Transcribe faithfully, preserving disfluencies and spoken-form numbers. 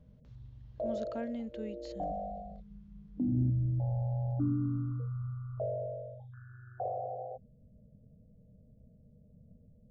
музыкальная интуиция